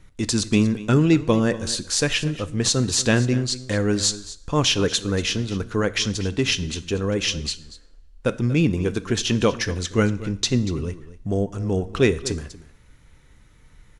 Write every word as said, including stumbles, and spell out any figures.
It has been only by a succession of misunderstandings, errors, partial explanations, and the corrections and additions of generations that the meaning of the Christian doctrine has grown continually more and more clear to men.